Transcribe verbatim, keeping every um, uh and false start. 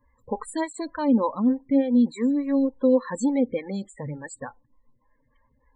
国際社会の安定に重要と初めて明記されました。